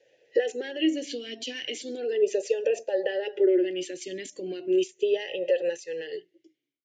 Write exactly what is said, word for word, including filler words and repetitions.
Las Madres de Soacha es una organización respaldada por organizaciones como Amnistía Internacional.